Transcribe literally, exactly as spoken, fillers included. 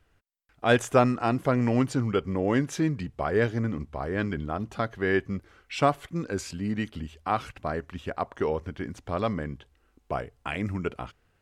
Als dann Anfang neunzehnhundertneunzehn die Bayerinnen und Bayern den Landtag wählten, schafften es lediglich acht weibliche Abgeordnete ins Parlament, bei hundertacht.